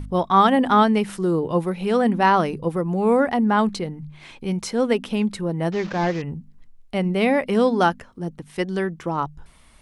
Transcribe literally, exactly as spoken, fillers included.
Well, on and on they flew, over hill and valley, over moor and mountain, until they came to another garden, and there ill luck let the fiddler drop.